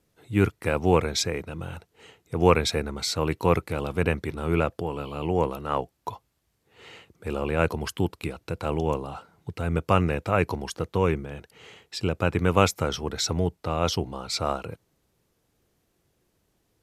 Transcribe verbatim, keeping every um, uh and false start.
jyrkkää vuoren seinämään, ja vuoren seinämässä oli korkealla vedenpinnan yläpuolella luolan aukko. Meillä oli aikomus tutkia tätä luolaa, mutta emme panneet aikomusta toimeen, sillä päätimme vastaisuudessa muuttaa asumaan saarelle.